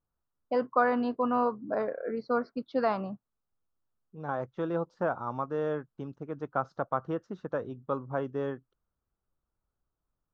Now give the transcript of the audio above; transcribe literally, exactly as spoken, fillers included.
Help করেনি, কোনো resource কিচ্ছু দেয়নি? না, অ্যাকচুয়ালি হচ্ছে আমাদের টিম থেকে যে কাজটা পাঠিয়েছি সেটা ইকবাল ভাইদের